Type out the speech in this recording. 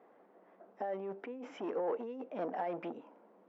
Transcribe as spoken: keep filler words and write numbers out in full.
L U P, C O E, and I B.